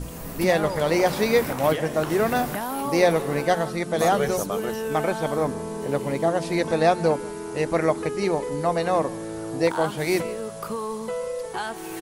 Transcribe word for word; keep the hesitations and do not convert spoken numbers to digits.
Días en los que la Liga sigue, como hoy frente al Girona. Días en los que Unicaja sigue peleando. Manresa, Manresa. Manresa, perdón. En los que Unicaja sigue peleando eh, por el objetivo no menor de conseguir